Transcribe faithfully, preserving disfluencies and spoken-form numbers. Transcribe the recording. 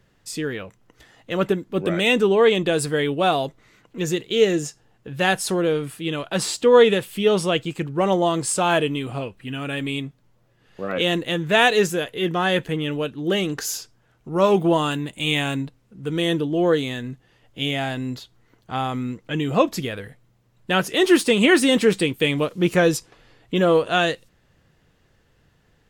cereal. And what the what right. the Mandalorian does very well is it is that sort of, you know, a story that feels like you could run alongside A New Hope. You know what I mean? Right. And and that is, a, in my opinion, what links Rogue One and The Mandalorian and um, A New Hope together. Now, it's interesting. Here's the interesting thing, because, you know, uh,